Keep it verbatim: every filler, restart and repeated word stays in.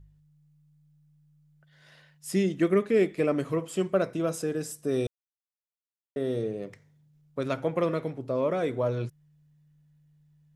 Sí, yo creo que, que la mejor opción para ti va a ser este, eh, pues la compra de una computadora, igual